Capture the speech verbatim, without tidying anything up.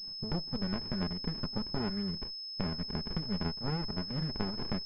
Beaucoup de nationalités se contrôlent en Munich, et avec la prise de grève, la ville est en fait